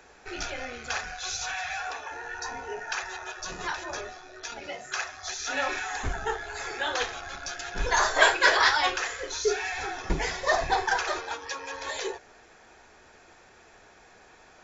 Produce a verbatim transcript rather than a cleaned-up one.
Please get her inside. Tap forward. Like this. No. Not like. Not like. Not like.